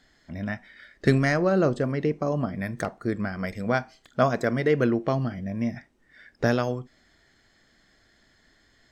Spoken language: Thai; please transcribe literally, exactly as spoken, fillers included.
เนี่ยนะถึงแม้ว่าเราจะไม่ได้เป้าหมายนั้นกลับคืนมาหมายถึงว่าเราอาจจะไม่ได้บรรลุเป้าหมายนั้นเนี่ยแต่เรา